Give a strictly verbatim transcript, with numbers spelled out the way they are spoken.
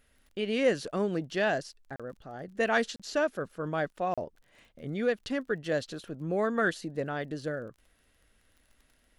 "It is only just," I replied, "that I should suffer for my fault, and you have tempered justice with more mercy than I deserve."